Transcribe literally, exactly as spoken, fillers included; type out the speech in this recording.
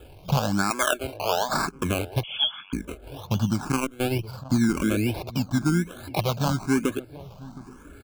Teilnahme an den Vorabenden verzichten und die Beförderung, die an der Nichtgültigen, aber gleichwohl doch